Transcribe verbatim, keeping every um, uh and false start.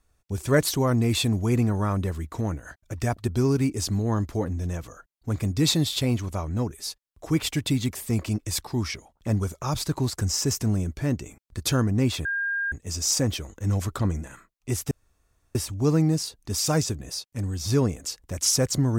With threats to our nation waiting around every corner, adaptability is more important than ever. When conditions change without notice, quick strategic thinking is crucial. And with obstacles consistently impending, determination is essential in overcoming them. It's this willingness, decisiveness, and resilience that sets Marines